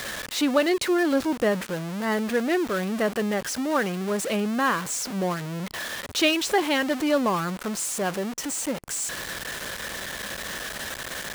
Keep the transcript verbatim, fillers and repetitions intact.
She went into her little bedroom, and remembering that the next morning was a Mass morning, changed the hand of the alarm from seven to six.